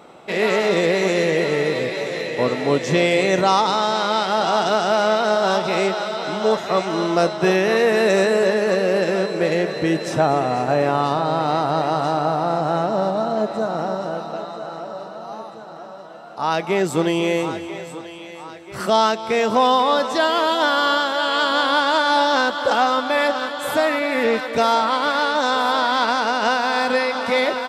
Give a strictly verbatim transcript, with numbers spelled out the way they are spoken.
और मुझे राहे मुहम्मद में बिछाया आगे सुनिए खाक हो जाता मैं सरकार